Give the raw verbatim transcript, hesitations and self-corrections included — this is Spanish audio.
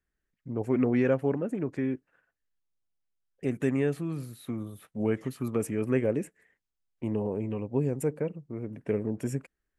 No fue, no hubiera forma, sino que él tenía sus, sus huecos, sus vacíos legales y no, y no lo podían sacar. O sea, literalmente se